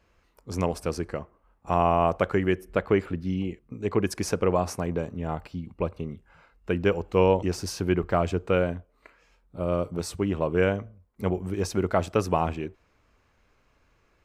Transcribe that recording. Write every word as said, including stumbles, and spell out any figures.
znalost jazyka. A takových, takových lidí jako vždycky se pro vás najde nějaké uplatnění. Teď jde o to, jestli si vy dokážete uh, ve své hlavě, nebo jestli vy dokážete zvážit,